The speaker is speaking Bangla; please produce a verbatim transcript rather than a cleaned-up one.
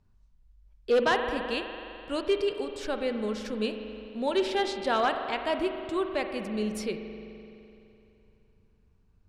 এবার থেকে প্রতিটি উৎসবের মরশুমে মরিশাস যাওয়ার একাধিক ট্যুর প্যাকেজ মিলছে।